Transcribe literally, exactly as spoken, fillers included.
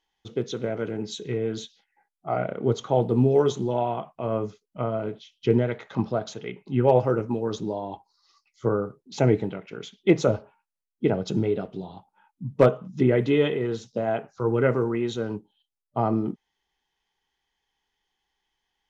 bits of evidence is uh, what's called the Moore's law of uh, genetic complexity. You've all heard of Moore's law for semiconductors. It's a, you know, it's a made-up law, but the idea is that for whatever reason, um,